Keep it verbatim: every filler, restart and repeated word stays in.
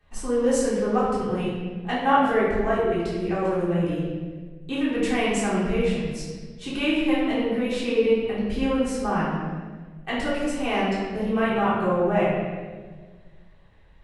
Cicely listened reluctantly, and not very politely, to the elderly lady, even betraying some impatience. She gave him an ingratiating and appealing smile, and took his hand that he might not go away.